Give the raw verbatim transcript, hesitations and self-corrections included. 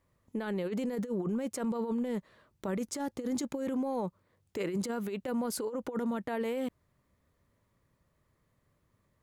நான் எழுதினது உண்மை சம்பவம்னு படிச்சா தெரிஞ்சு போயிருமோ? தெரிஞ்சா வீட்டம்மா சோறு போட மாட்டாளே.